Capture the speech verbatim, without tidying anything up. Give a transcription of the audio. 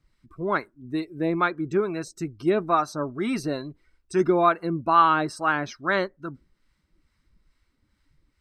point. They, they might be doing this to give us a reason to go out and buy slash rent the